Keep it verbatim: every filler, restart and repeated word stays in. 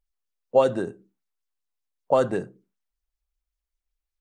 قد قد